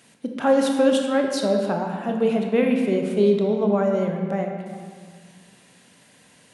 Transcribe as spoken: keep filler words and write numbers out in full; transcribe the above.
It pays first rate so far, and we had very fair feed all the way there and back.